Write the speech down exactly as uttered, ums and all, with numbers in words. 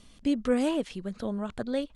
"Be brave," he went on rapidly.